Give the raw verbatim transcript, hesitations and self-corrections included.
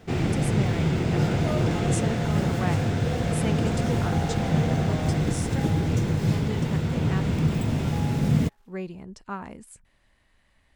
Dismaying, Lisa had gone away, sank into an armchair, and looked sternly and intently at me. Radiant eyes.